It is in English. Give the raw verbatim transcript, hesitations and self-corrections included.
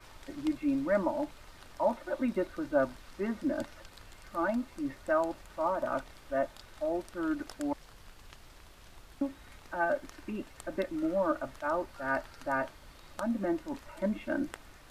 Eugene Rimmel, ultimately this was a business trying to sell products that altered or uh, speak a bit more about that, that fundamental tension